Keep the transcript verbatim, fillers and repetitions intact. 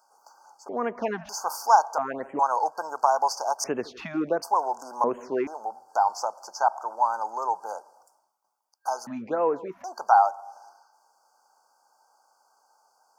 So I want to kind of just reflect on, if you want to open your Bibles to Exodus two, that's where we'll be mostly, and we'll bounce up to chapter one a little bit as we go, as we think about